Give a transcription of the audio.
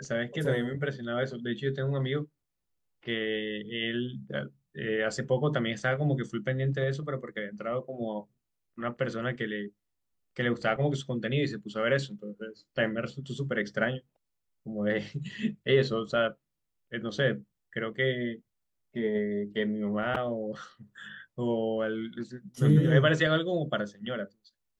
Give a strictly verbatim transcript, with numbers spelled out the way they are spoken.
Sabes que también me impresionaba eso. De hecho, yo tengo un amigo que él eh, hace poco también estaba como que fui pendiente de eso, pero porque había entrado como una persona que le, que le gustaba como que su contenido y se puso a ver eso. Entonces, también me resultó súper extraño, como de eso, o sea, eh, no sé, creo que, que, que mi mamá o, o el- no sé, me Sí, parecía algo como para señoras.